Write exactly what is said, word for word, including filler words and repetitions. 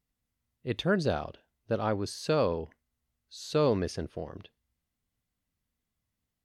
It turns out that I was so, so misinformed.